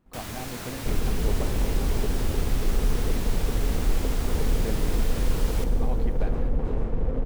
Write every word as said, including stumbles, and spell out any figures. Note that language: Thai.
ก่อนหน้านี้ก็ยังทำตัวแบบเอาคลิปแบบ